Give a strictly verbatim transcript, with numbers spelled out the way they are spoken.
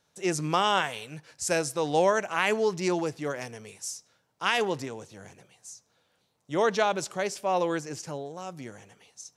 is mine, says the Lord. I will deal with your enemies. I will deal with your enemies. Your job as Christ followers is to love your enemies.